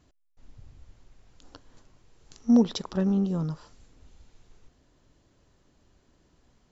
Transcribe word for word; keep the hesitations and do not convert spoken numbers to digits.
мультик про миньонов